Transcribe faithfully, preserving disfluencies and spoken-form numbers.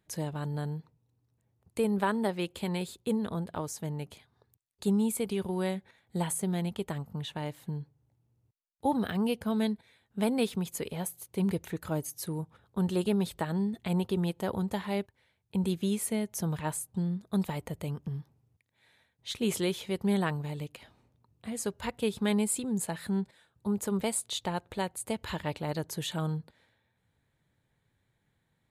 zu erwandern. Den Wanderweg kenne ich in- und auswendig. Genieße die Ruhe, lasse meine Gedanken schweifen. Oben angekommen, wende ich mich zuerst dem Gipfelkreuz zu und lege mich dann einige Meter unterhalb in die Wiese zum Rasten und Weiterdenken. Schließlich wird mir langweilig. Also packe ich meine Siebensachen, um zum Weststartplatz der Paraglider zu schauen.